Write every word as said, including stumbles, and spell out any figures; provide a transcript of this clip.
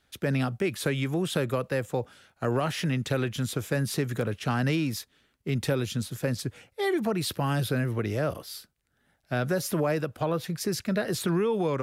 spending up big. So you've also got, therefore, a Russian intelligence offensive, you've got a Chinese intelligence offensive. Everybody spies on everybody else. Uh, that's the way that politics is conducted. It's the real world